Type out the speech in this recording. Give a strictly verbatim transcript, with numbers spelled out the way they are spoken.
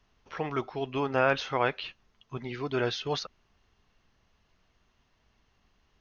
Plombe le cours d'eau Naal Sorek au niveau de la source.